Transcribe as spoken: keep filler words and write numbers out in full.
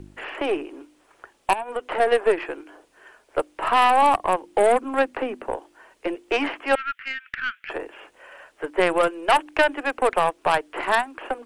seen on the television the power of ordinary people in East European countries, that they were not going to be put off by tanks and